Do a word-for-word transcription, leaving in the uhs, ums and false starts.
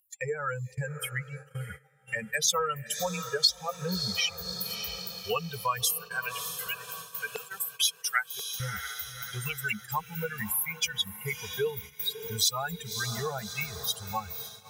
A R M ten three D printer, and S R M twenty desktop milling machine. One device for additive printing, another for subtractive printing, delivering complementary features and capabilities designed to bring your ideas to life.